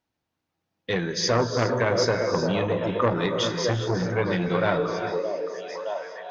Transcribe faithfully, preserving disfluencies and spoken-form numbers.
El South Arkansas Community College se encuentra en El Dorado.